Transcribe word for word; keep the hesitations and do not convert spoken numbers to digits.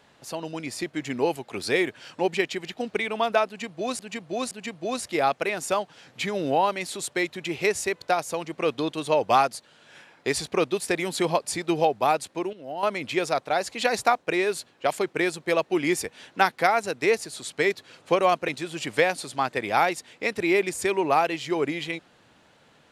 No município de Novo Cruzeiro, no objetivo de cumprir um mandado de busca, de busca, de busca e apreensão de um homem suspeito de receptação de produtos roubados. Esses produtos teriam sido roubados por um homem dias atrás que já está preso, já foi preso pela polícia. Na casa desse suspeito foram apreendidos diversos materiais, entre eles celulares de origem